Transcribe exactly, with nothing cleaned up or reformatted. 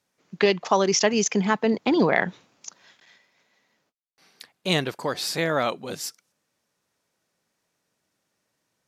good quality studies can happen anywhere. And of course, Sarah was